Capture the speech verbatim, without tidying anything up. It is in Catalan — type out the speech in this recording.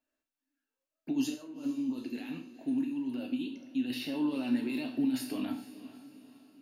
Poseu-lo en un got gran, cobriu-lo de vi i deixeu-lo a la nevera una estona.